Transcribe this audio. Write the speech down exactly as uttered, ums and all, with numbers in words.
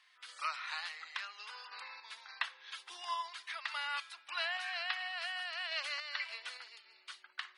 The high yellow moon won't come out to play.